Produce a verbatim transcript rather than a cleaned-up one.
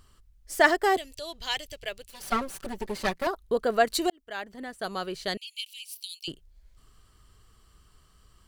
సహకారంతో భారత ప్రభుత్వ సాంస్కృతిక శాఖ ఒక వర్చువల్ ప్రార్థనా సమావేశాన్ని నిర్వహిస్తోంది.